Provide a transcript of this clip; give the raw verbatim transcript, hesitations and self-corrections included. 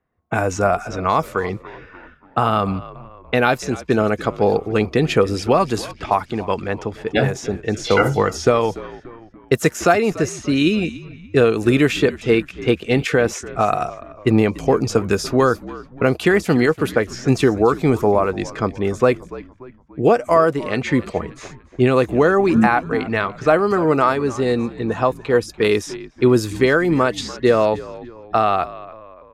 as a, as an offering. Um, and I've since been on a couple LinkedIn shows as well, just talking about mental fitness yeah. and, and so sure. forth. So it's exciting to see you know, leadership take take interest uh, in the importance of this work. But I'm curious from your perspective, since you're working with a lot of these companies, like what are the entry points? You know, like where are we at right now? Because I remember when I was in, in the healthcare space, it was very much still uh,